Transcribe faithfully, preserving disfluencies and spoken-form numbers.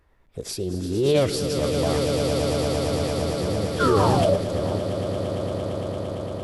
It seemed years since I've